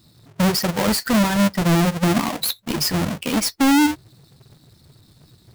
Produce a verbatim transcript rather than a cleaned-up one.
Use a voice command to move the mouse based on the case pane.